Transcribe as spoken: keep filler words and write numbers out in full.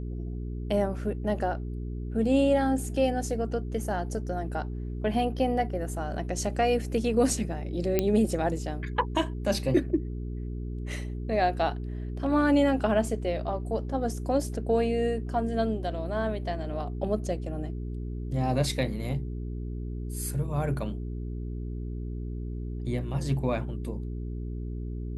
え、でもふ、なんか、フリーランス系の仕事ってさ、ちょっとなんか、これ偏見だけどさ、なんか社会不適合者がいるイメージはあるじゃん。確かに。だからなんか、たまになんか話してて、あ、こう、多分この人こういう感じなんだろうな、みたいなのは思っちゃうけどね。いやー、確かにね。それはあるかも。いや、マジ怖い、ほんと。